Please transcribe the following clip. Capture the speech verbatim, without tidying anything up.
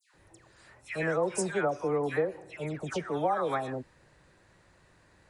And it opens it up a little bit, and you can put the water line in.